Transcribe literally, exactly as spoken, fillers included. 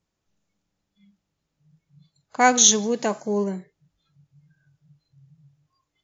как живут акулы